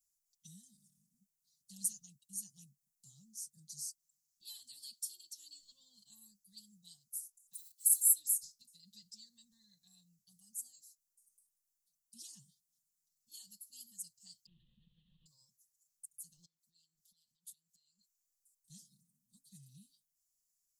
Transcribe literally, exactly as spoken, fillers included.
Oh. Now, is that like, is that like bugs or just... Yeah, they're like teeny tiny little uh, green bugs. Uh, this is so stupid, but do you remember um, A Bug's Life? Yeah. Yeah, the queen has a pet in it. It's like a little, it's like a little green plant munching thing. Oh, okay.